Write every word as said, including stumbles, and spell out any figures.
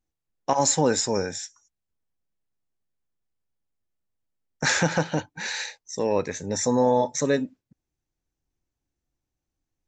あ、そうです、そうです。そうですね。その、それ、